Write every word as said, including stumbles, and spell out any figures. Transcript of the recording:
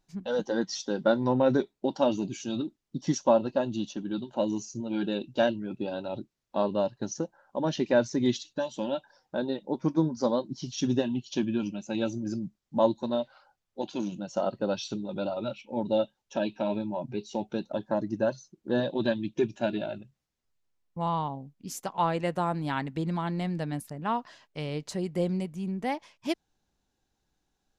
Evet evet, işte ben normalde o tarzda düşünüyordum. iki üç bardak anca içebiliyordum. Fazlasını böyle gelmiyordu yani ar- ardı arkası. Ama şekersiz geçtikten sonra yani oturduğumuz zaman iki kişi bir demlik içebiliyoruz. Mesela yazın bizim balkona otururuz mesela arkadaşlarımla beraber. Orada çay kahve muhabbet sohbet akar gider ve o demlikte biter yani. Wow, işte aileden yani benim annem de mesela e, çayı demlediğinde hep